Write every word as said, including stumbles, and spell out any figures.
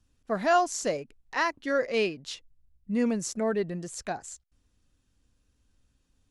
For hell's sake, act your age, Newman snorted in disgust.